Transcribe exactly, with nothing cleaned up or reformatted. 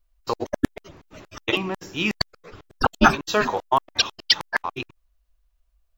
So the game is easy. In circle on top.